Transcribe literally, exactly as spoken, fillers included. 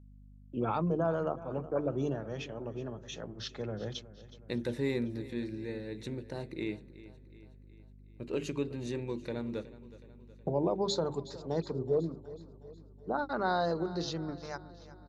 يا عم لا لا لا خلاص، يلا بينا يا باشا، يلا بينا، مفيش أي مشكلة يا باشا. انت فين في ال- الجيم بتاعك ايه؟ ما تقولش جولدن جيم والكلام ده. والله بص، أنا كنت في نهاية الجيم. لا أنا جولد الجيم إيه يا عم؟